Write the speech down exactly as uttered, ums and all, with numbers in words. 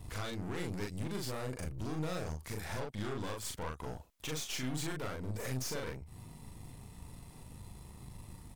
kind ring that you design at Blue Nile can help your love sparkle. Just choose your diamond and setting.